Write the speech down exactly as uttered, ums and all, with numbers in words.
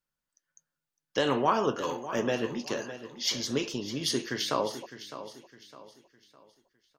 Then a while ago, I met Amika. She's making music herself.